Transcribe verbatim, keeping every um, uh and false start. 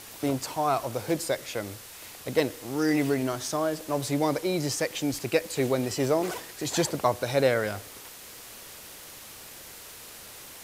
the entire of the hood section. Again, really, really nice size, and obviously one of the easiest sections to get to when this is on, because it's just above the head area.